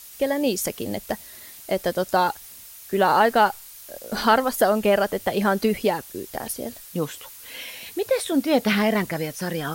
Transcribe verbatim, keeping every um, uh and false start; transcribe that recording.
liikkeellä niissäkin, että, että tota, kyllä aika harvassa on kerrat, että ihan tyhjää pyytää siellä. Just. Miten sun tie tähän Eränkävijät-sarjaan